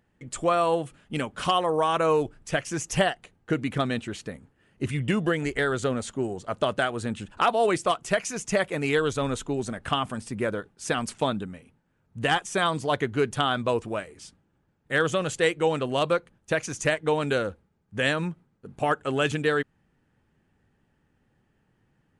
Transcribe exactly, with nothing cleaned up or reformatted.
Big twelve, you know, Colorado, Texas Tech could become interesting. If you do bring the Arizona schools, I thought that was interesting. I've always thought Texas Tech and the Arizona schools in a conference together sounds fun to me. That sounds like a good time both ways. Arizona State going to Lubbock, Texas Tech going to them, part a legendary.